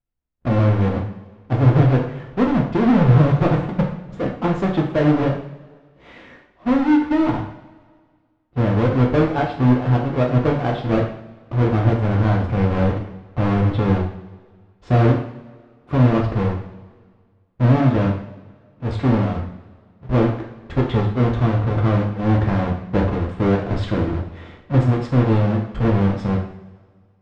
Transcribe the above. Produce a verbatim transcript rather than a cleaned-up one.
Oh yeah. What am I doing? I'm such a failure. Holy crap. Yeah, we're, we're both actually having, like, we're both actually like holding our heads in our hands going like, O M G. So, from the article, Ninja, the streamer, broke Twitch's all-time concurrent view count record for a stream. This is excluding tournaments and